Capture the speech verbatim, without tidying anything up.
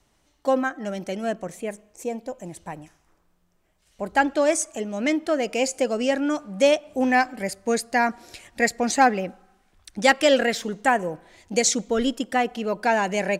coma noventa y nueve por ciento en España. Por tanto, es el momento de que este Gobierno dé una respuesta responsable, ya que el resultado de su política equivocada de